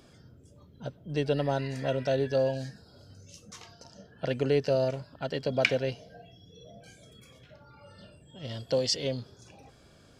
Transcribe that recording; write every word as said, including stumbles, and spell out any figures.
At dito naman meron tayo ditong regulator at ito battery. Ayan, two S M.